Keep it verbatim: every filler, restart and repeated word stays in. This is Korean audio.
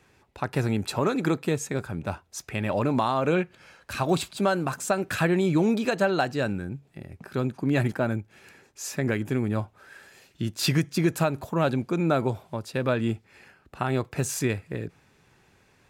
박혜성님, 저는 그렇게 생각합니다. 스페인의 어느 마을을 가고 싶지만 막상 가려니 용기가 잘 나지 않는 예, 그런 꿈이 아닐까 하는 생각이 드는군요. 이 지긋지긋한 코로나 좀 끝나고 어, 제발 이 방역 패스에 예,